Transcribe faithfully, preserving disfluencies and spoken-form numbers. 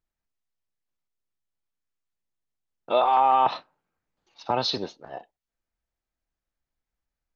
ああ、素晴らしいですね。